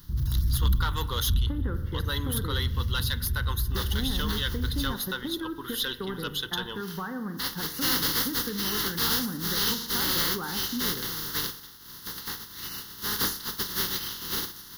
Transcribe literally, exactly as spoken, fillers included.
Słodkawo-gorzki. Oznajmił z kolei Podlasiak z taką stanowczością, jakby chciał stawić opór wszelkim zaprzeczeniom.